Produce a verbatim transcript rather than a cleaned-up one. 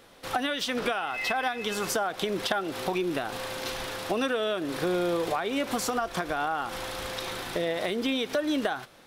안녕하십니까. 차량기술사 김창복입니다. 오늘은 그 와이에프 소나타가 에, 엔진이 떨린다,